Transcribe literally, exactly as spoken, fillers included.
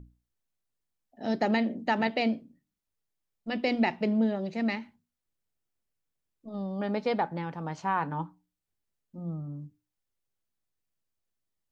เออแต่มันแต่มันเป็นมันเป็นแบบเป็นเมืองใช่ไหมอืมมันไม่ใช่แบบแนวธรรมชาติเนาะอืม